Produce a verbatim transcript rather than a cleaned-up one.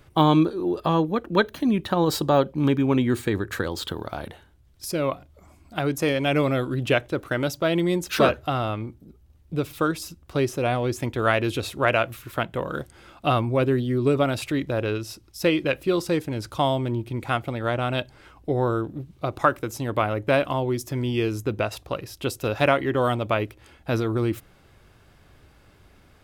Um, uh, what what can you tell us about maybe one of your favorite trails to ride? So I would say, and I don't want to reject the premise by any means, sure. but um, the first place that I always think to ride is just right out your front door. Um, whether you live on a street that is safe, that feels safe and is calm and you can confidently ride on it, or a park that's nearby, like that always to me is the best place. Just to head out your door on the bike has a really